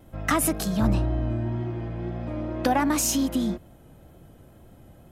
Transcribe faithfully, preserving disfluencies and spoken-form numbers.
和樹ヨネドラマ シーディー